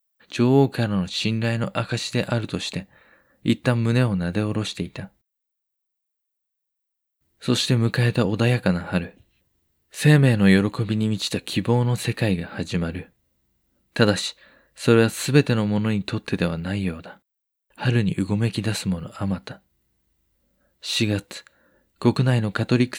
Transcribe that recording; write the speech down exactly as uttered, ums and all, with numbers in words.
女王からの信頼の証であるとして、一旦胸をなで下ろしていた。そして迎えた穏やかな春。生命の喜びに満ちた希望の世界が始まる。ただし、それはすべてのものにとってではないようだ。春にうごめき出すものあまた。しがつ、国内のカトリック